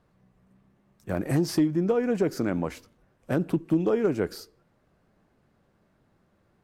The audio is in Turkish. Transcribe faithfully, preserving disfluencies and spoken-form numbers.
Yani en sevdiğinde ayıracaksın en başta. En tuttuğunda ayıracaksın.